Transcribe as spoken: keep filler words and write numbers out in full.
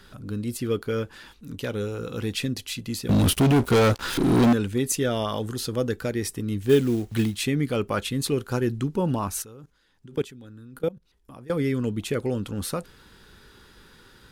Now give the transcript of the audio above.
Gândiți-vă că chiar recent citisem un studiu că în Elveția au vrut să vadă care este nivelul glicemic al pacienților care după masă, după ce mănâncă, aveau ei un obicei acolo într-un sat,